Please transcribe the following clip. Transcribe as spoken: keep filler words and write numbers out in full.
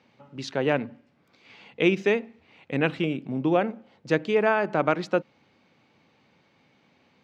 Bizkaian. E I C, energi munduan, jakiera eta berriztagarri